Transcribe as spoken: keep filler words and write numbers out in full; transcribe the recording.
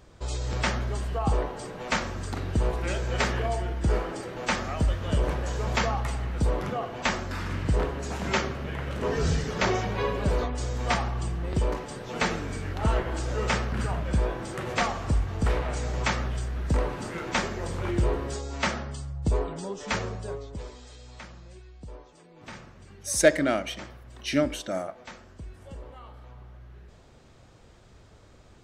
Second option, jump stop.